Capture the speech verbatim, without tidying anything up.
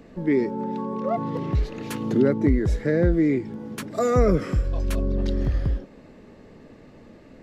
bit. That thing is heavy. Oh.